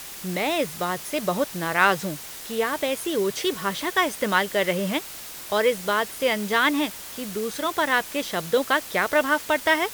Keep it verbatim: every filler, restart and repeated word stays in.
मैं इस बात से बहुत नाराज़ हूँ कि आप ऐसी ओछी भाषा का इस्तेमाल कर रहे हैं और इस बात से अनजान हैं कि दूसरों पर आपके शब्दों का क्या प्रभाव पड़ता है।